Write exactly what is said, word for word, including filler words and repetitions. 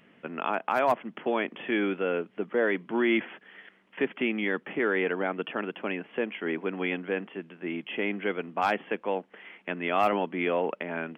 And I, I often point to the, the very brief fifteen-year period around the turn of the twentieth century when we invented the chain-driven bicycle and the automobile, and